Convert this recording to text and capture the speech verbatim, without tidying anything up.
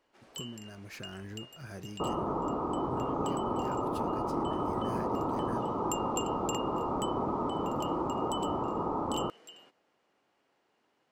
ikumi na mushanju ahari igana